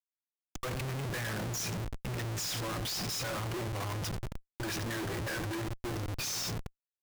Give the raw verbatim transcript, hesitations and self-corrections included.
like many bands in swamps, the sound evolved with nearly every release.